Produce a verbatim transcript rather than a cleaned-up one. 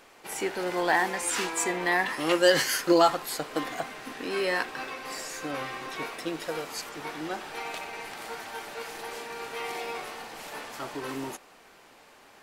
See the little Anna seats in there. Oh, there's lots of them. Yeah. So, you think that's good enough? I will remove